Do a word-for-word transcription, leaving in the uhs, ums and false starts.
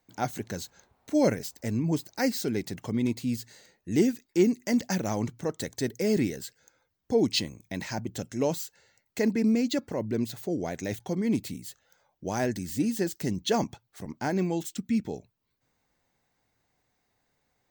Africa's poorest and most isolated communities live in and around protected areas. Poaching and habitat loss can be major problems for wildlife communities, while diseases can jump from animals to people.